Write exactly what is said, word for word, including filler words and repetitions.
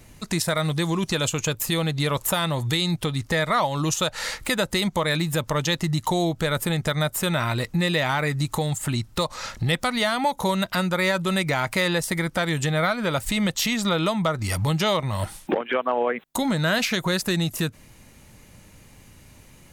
saranno devoluti all'associazione di Rozzano Vento di Terra Onlus, che da tempo realizza progetti di cooperazione internazionale nelle aree di conflitto. Ne parliamo con Andrea Donegà, che è il segretario generale della F I M C I S L Lombardia. Buongiorno. Buongiorno a voi. Come nasce questa iniziativa?